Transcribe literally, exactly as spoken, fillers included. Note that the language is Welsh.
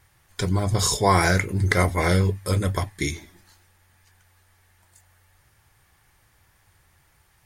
Dyma fy chwaer yn gafael yn y babi.